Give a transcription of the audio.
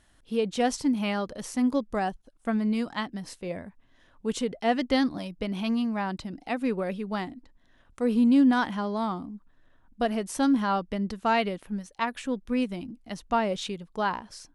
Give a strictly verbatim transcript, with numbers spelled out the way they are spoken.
He had just inhaled a single breath from a new atmosphere, which had evidently been hanging round him everywhere he went, for he knew not how long, but had somehow been divided from his actual breathing as by a sheet of glass.